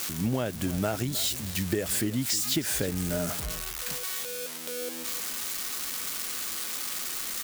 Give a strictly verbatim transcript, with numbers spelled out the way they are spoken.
Moi de Marie d'Hubert Félix Thiéfaine.